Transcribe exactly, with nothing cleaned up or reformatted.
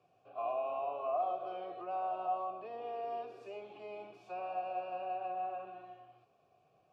All other ground is sinking sand.